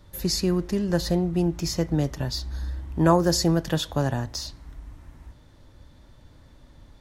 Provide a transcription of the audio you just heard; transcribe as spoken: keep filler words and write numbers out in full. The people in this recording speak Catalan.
Superfície útil de cent vint-i-set metres, nou decímetres quadrats.